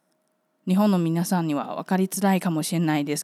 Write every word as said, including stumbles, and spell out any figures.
日本の皆さんには分かりづらいかもしれないです